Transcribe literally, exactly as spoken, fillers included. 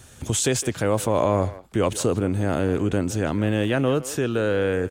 proces, det kræver for at blive optaget på den her øh, uddannelse her. Men øh, jeg nåede til øh,